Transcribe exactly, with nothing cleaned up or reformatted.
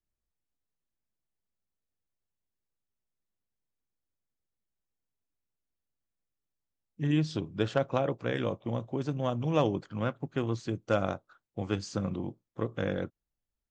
Isso, deixar claro para ele, ó, que uma coisa não anula a outra. Não é porque você está conversando